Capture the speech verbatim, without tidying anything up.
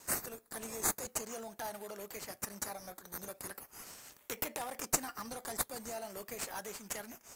పరిస్థితులు కలిగిస్తే చర్యలు ఉంటాయని కూడా లోకేష్ హెచ్చరించారన్నటువంటి ఇందులో కీలకం. టికెట్ ఎవరికి ఇచ్చినా అందరూ కలిసి పనిచేయాలని లోకేష్ ఆదేశించారని